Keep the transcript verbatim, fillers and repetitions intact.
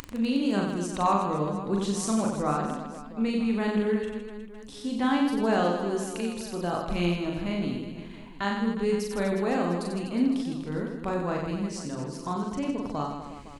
The meaning of this doggerel, which is somewhat broad, may be rendered, he dines well who escapes without paying a penny, and who bids farewell to the innkeeper by wiping his nose on the tablecloth.